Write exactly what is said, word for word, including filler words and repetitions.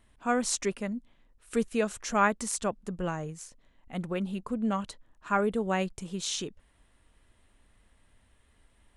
Horror-stricken, Frithiof tried to stop the blaze, and when he could not, hurried away to his ship.